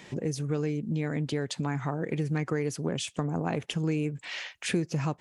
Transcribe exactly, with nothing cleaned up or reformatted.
is really near and dear to my heart. It is my greatest wish for my life to leave truth to help